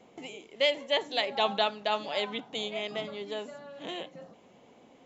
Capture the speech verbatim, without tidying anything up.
that's just like dump dump dump everything and then you just